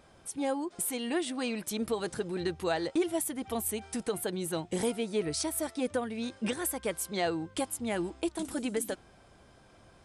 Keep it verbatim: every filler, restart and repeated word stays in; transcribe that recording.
Miaou, c'est le jouet ultime pour votre boule de poil. Il va se dépenser tout en s'amusant. Réveillez le chasseur qui est en lui grâce à Cats Miaou. Cats Miaou est un produit best-of.